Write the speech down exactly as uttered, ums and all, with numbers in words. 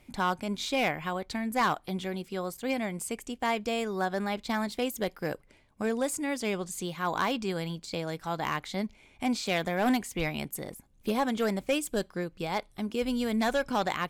talk, and share how it turns out in Journey Fuel's three hundred sixty-five day Love and Life Challenge Facebook group, where listeners are able to see how I do in each daily call to action and share their own experiences. If you haven't joined the Facebook group yet, I'm giving you another call to action